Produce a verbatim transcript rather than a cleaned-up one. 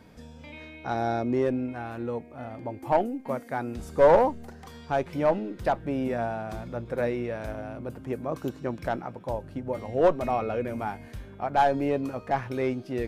miền lục bóng phóng quạt cằn cố hai nhóm chập vì đàn trai bật tập hiệp đó cứ nhóm cằn áp có keyboard là hốt mà đỏ lớn nữa mà ở đây miền cả lên chỉ